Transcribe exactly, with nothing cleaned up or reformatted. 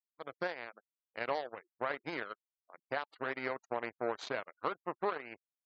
for the fan, and always right here on Caps Radio twenty-four seven. Heard for free